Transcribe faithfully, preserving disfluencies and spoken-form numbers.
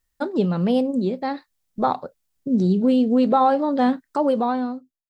Nhóm gì mà men gì đó ta? Boy gì, quy quy boy phải không ta? Có quy boy không?